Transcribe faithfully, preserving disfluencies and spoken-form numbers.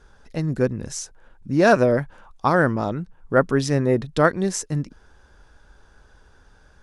and goodness. The other, Ahriman, represented darkness and